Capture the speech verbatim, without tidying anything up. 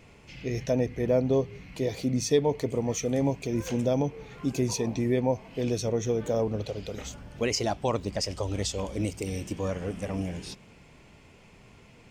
eh, están esperando que agilicemos, que promocionemos, que difundamos y que incentivemos el desarrollo de cada uno de los territorios. ¿Cuál es el aporte que hace el Congreso en este tipo de, de reuniones?